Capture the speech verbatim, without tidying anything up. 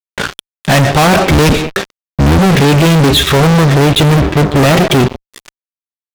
and Park Lake never regained its former regional popularity.